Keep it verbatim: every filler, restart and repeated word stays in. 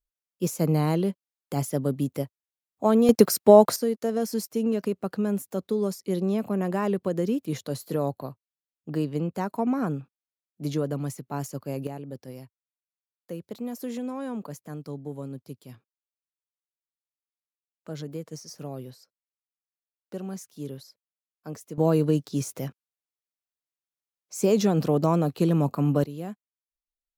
Į senelį, tęsė babytė, o anie tik spokso į tave sustingę kaip akmens statulos ir nieko negali padaryti iš to strioko. Gaivinti teko man, didžiuodamasi pasakoja gelbėtoja. Taip ir nesužinojom, kas ten tau buvo nutikę. Pažadėtasis rojus. Pirmas skyrius. Ankstyvoji vaikystė. Sėdžiu ant raudono kilimo kambaryje,